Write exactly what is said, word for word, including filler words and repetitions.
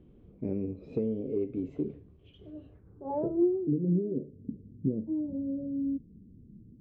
And singing A B C. Let me hear it. Go.